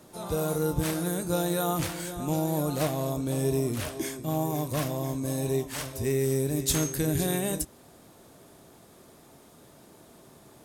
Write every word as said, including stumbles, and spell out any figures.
दर बिन गया मौला मेरे आगा मेरे तेरे चक है।